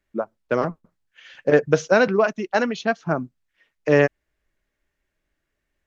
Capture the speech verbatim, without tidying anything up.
لا، تمام. آه، بس انا دلوقتي انا مش هفهم